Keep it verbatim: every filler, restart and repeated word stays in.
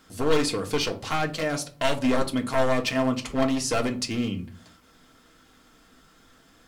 voice or official podcast of the Ultimate Callout Challenge twenty seventeen.